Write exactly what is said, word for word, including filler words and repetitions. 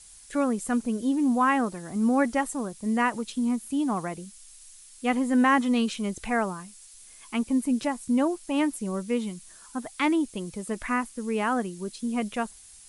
Surely something even wilder and more desolate than that which he has seen already. Yet his imagination is paralyzed, and can suggest no fancy or vision of anything to surpass the reality which he had just